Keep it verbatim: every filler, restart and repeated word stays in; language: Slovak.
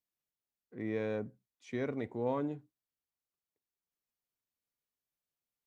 Je čierny kôň